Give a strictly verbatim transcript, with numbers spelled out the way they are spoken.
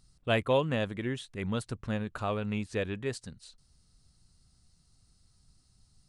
Like all navigators, they must have planted colonies at a distance.